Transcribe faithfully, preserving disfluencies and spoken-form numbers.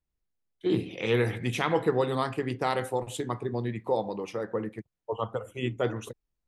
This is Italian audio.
Sì, e diciamo che vogliono anche evitare forse i matrimoni di comodo, cioè quelli che si sposano per finta, giusto?